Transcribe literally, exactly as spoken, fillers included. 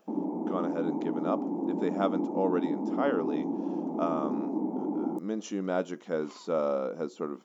gone ahead and given up. If they haven't already entirely, um, Minshew Magic has uh, has sort of